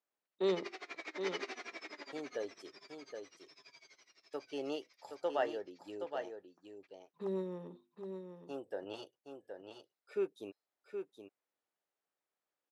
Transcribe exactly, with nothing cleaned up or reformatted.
うん。うん。ヒントいち、ヒントいち。時に言葉より言う言葉より言う弁。うん。うん。ヒントに、ヒントに空気、空気。